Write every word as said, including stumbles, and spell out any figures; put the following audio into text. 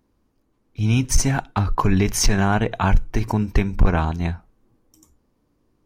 Inizia a collezionare arte contemporanea.